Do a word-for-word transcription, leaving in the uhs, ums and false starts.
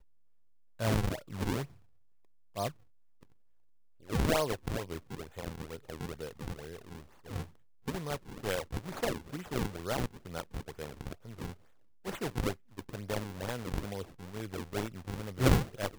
And you, Bob? Well, they probably could have handled it a little bit better. It was uh, pretty much, uh, you said, usually the rest in that sort of thing happens. And this is the, the condemned man that almost knew the weight and innovation at